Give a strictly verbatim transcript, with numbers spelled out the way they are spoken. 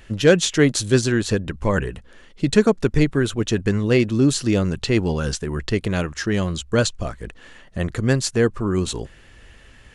Judge Straight's visitors had departed. He took up the papers which had been laid loosely on the table as they were taken out of Tryon's breast pocket, and commenced their perusal.